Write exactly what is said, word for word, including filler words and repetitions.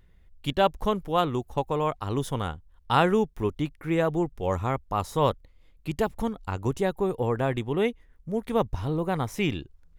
কিতাপখন পোৱা লোকসকলৰ আলোচনা আৰু প্ৰতিক্ৰিয়াবোৰ পঢ়াৰ পাছত কিতাপখন আগতীয়াকৈ অৰ্ডাৰ দিবলৈ মোৰ কিবা ভাল লগা নাছিল।